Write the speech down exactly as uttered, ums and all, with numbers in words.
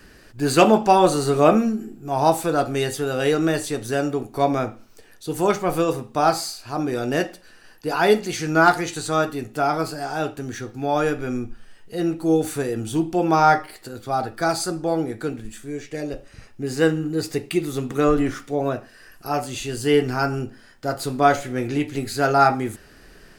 De Sommerpause ist rum. Wir hoffen, dass wir jetzt wieder regelmäßig auf Sendung kommen. So furchtbar viel verpasst haben wir ja nicht. Die eigentliche Nachricht des heutigen Tages ereilte mich heute Morgen beim Einkaufen im Supermarkt. Das war der Kassenbon. Ihr könnt euch vorstellen, mir sind ist der Kind aus dem Brill gesprungen, als ich gesehen habe, dass zum Beispiel mein Lieblingssalami